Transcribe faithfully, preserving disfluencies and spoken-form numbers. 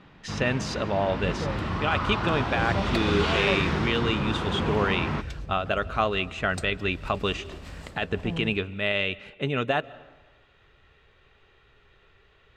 sense of all this. You know, I keep going back to a really useful story uh, that our colleague Sharon Begley published at the beginning of May. And, you know, that